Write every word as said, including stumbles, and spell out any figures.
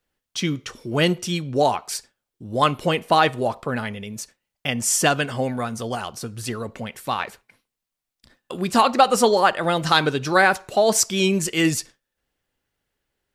to twenty walks, one point five walk per nine innings, and seven home runs allowed, so zero point five. We talked about this a lot around time of the draft. Paul Skeens is